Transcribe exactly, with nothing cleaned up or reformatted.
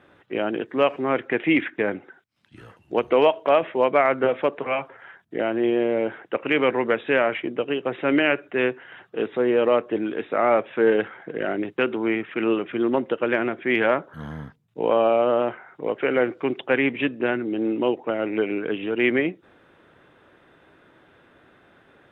يعني إطلاق نار كثيف كان وتوقف، وبعد فترة يعني تقريبا ربع ساعة عشرين دقيقة سمعت سيارات الإسعاف يعني تدوي في في المنطقة اللي أنا فيها، وفعلا كنت قريب جدا من موقع الجريمة.